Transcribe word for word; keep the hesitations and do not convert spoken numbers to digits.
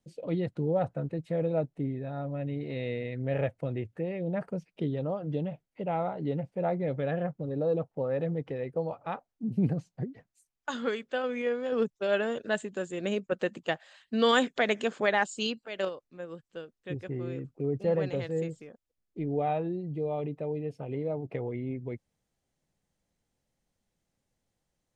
Oye, estuvo bastante chévere la actividad, Manny. Eh, me respondiste unas cosas que yo no, yo no esperaba, yo no esperaba que me fueras a responder lo de los poderes, me quedé como, ah, no sabía. A mí también me gustaron las situaciones hipotéticas. No esperé que fuera así, pero me gustó. Creo Sí, que sí, fue estuvo un chévere. buen Entonces, ejercicio. igual yo ahorita voy de salida porque voy, voy